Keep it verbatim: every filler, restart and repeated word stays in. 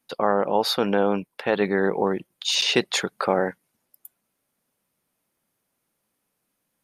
are also known Pettigar or Chitrakarr.